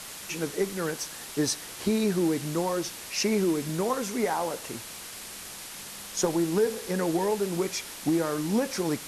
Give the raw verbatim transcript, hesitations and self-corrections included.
of ignorance is he who ignores, she who ignores reality. So we live in a world in which we are literally